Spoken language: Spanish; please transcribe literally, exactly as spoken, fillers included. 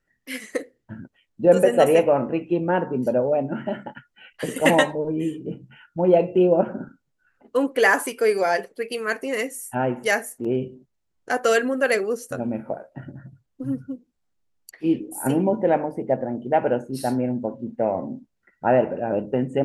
Yo Entonces, no empezaría sé. con Ricky Martin, pero bueno, es como muy, muy activo. Un clásico igual. Ricky Martin es, Ay, ya s- sí, a todo el mundo le lo gusta. mejor. Y a mí me Sí. gusta la música tranquila, pero sí también un poquito. A ver, pero a ver, pensemos